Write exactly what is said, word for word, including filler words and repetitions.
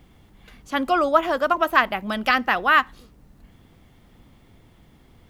ฉันก็รู้ว่าเธอก็ต้องประสาทแดกเหมือนกันแต่ว่า